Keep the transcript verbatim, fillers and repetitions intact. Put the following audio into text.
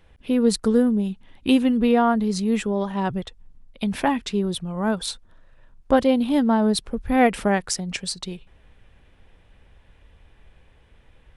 He was gloomy, even beyond his usual habit. In fact, he was morose. But in him I was prepared for eccentricity.